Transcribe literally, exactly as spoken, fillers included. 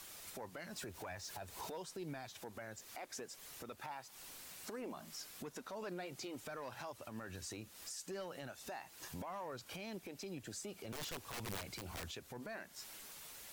forbearance requests have closely matched forbearance exits for the past three months. With the COVID nineteen federal health emergency still in effect, borrowers can continue to seek initial COVID nineteen hardship forbearance.